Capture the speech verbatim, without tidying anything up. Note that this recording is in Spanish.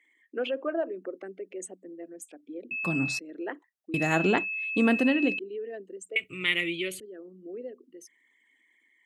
Nos recuerda lo importante que es atender nuestra piel, conocerla, cuidarla y mantener el equilibrio entre este maravilloso y aún muy de-